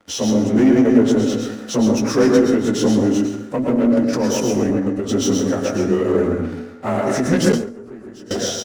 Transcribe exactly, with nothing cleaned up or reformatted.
Someone who's leading a business, someone who's creating a business, someone who's fundamentally transforming the business and the category that they're in. Uh, if you've missed it,